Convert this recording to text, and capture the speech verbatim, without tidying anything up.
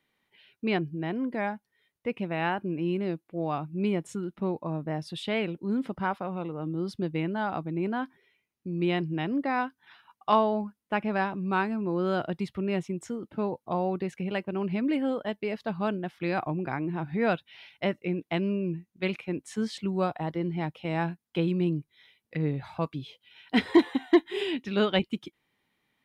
mere end den anden gør. Det kan være, at den ene bruger mere tid på at være social uden for parforholdet og mødes med venner og veninder, mere end den anden gør. Og der kan være mange måder at disponere sin tid på, og det skal heller ikke være nogen hemmelighed, at vi efterhånden af flere omgange har hørt, at en anden velkendt tidssluger er den her kære gaming øh, hobby. Det lød rigtig